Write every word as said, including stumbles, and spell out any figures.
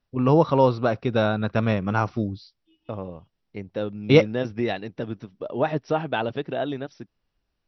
واللي هو خلاص بقى كده انا تمام انا هفوز. اه. انت من هي الناس دي يعني؟ انت بتبقى واحد صاحبي على فكرة قال لي نفس